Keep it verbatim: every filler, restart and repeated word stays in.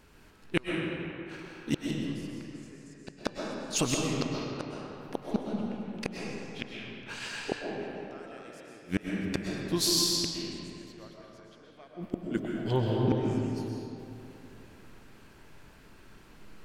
Sua vida. Dos público.